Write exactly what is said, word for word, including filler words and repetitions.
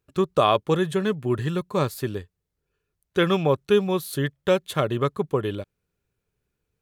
କିନ୍ତୁ ତା'ପରେ ଜଣେ ବୁଢ଼ୀ ଲୋକ ଆସିଲେ, ତେଣୁ ମତେ ମୋ' ସିଟ୍‌ଟା ଛାଡ଼ିବାକୁ ପଡ଼ିଲା ।